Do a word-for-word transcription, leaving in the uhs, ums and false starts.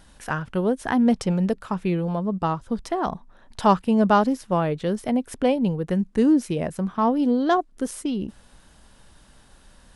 Afterwards, I met him in the coffee room of a Bath hotel, talking about his voyages and explaining with enthusiasm how he loved the sea.